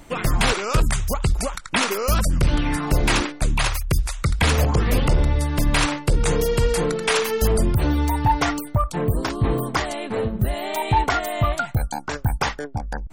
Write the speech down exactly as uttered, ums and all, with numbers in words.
Rock with us, rock, rock with us. Ooh, baby, baby.